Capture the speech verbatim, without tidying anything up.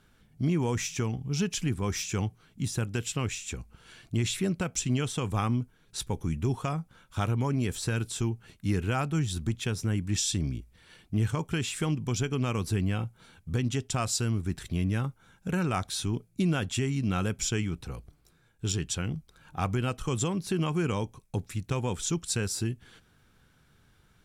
miłością, życzliwością i serdecznością. Niech święta przyniosą wam spokój ducha, harmonię w sercu i radość z bycia z najbliższymi. Niech okres świąt Bożego Narodzenia będzie czasem wytchnienia, relaksu i nadziei na lepsze jutro. Życzę, aby nadchodzący nowy rok obfitował w sukcesy,